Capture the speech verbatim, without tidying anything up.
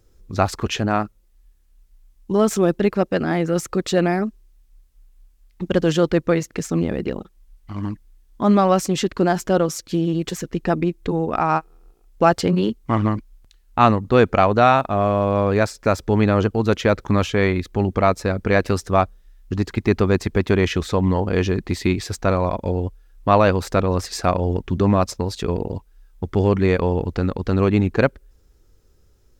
zaskočená? Bola som aj prekvapená, aj zaskočená, pretože o tej poistke som nevedela. Uh-huh. On mal vlastne všetko na starosti, čo sa týka bytu a platení. Uh-huh. Áno, to je pravda. Uh, ja si teda spomínam, že od začiatku našej spolupráce a priateľstva vždycky tieto veci Peťo riešil so mnou, je, že ty si sa starala o malého, starala si sa o tú domácnosť, o, o pohodlie, o, o, ten, o ten rodinný krb.